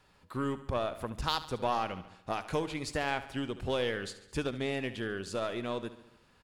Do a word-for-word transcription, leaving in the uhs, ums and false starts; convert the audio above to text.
group uh, from top to bottom, uh, coaching staff through the players to the managers, uh, you know, the